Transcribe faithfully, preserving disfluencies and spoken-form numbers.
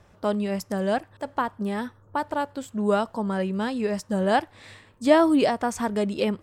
ton U S dollar, tepatnya empat ratus dua koma lima U S dollar, jauh di atas harga di M